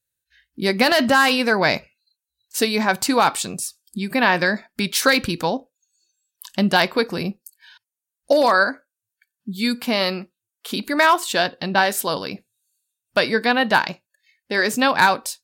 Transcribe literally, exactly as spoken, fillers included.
You're gonna die either way. So you have two options. You can either betray people and die quickly, or you can keep your mouth shut and die slowly. But you're gonna die. There is no out.